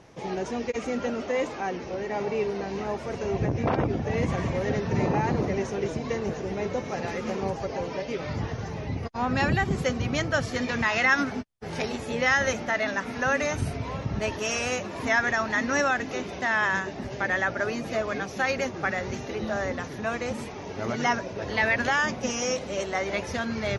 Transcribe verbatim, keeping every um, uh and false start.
La sensación que sienten ustedes al poder abrir una nueva oferta educativa y ustedes al poder entregar o que les soliciten instrumentos para esta nueva oferta educativa. Como me hablas de sentimientos, siento una gran felicidad de estar en Las Flores, de que se abra una nueva orquesta para la provincia de Buenos Aires, para el distrito de Las Flores. La, la verdad que eh, la dirección de